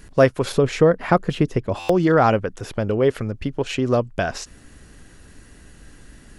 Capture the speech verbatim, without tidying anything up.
Life was so short, how could she take a whole year out of it to spend away from the people she loved best?